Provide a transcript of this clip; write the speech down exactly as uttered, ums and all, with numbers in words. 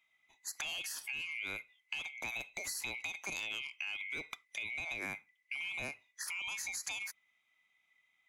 Spokesman atau superkeren aduk kenal nama sama sistem